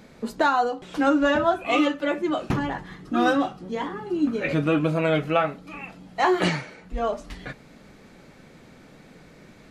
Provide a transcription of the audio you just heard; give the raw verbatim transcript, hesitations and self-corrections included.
Gustado. Nos vemos en el próximo. Para. Nos vemos. Ya, Guille. Es que estoy pensando en el plan. Ah, Dios.